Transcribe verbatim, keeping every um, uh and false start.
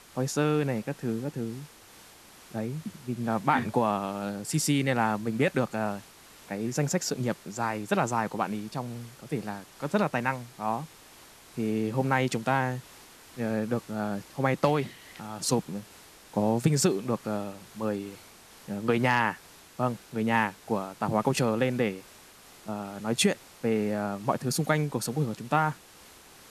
Hồi sơ này các thứ các thứ. Đấy, mình là bạn của xê xê nên là mình biết được uh, cái danh sách sự nghiệp dài rất là dài của bạn ấy, trong có thể là có rất là tài năng đó. Thì hôm nay chúng ta uh, được uh, hôm nay tôi uh, Sộp có vinh dự được uh, mời uh, người nhà vâng người nhà của Tạp Hóa Culture lên để uh, nói chuyện về uh, mọi thứ xung quanh cuộc sống của chúng ta.